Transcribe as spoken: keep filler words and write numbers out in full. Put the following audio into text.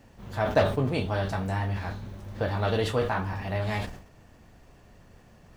ครับแต่คุณผู้หญิงพอจะจำได้ไหมครับเผื่อทางเราจะได้ช่วยตามหาให้ได้ง่าย